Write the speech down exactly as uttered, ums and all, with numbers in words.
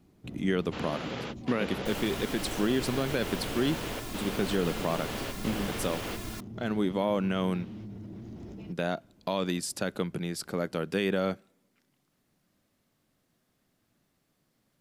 you're the product. Right. Like if, if, it, if it's free or something like that, if it's free, it's because you're the product mm-hmm. itself. And we've all known that all these tech companies collect our data.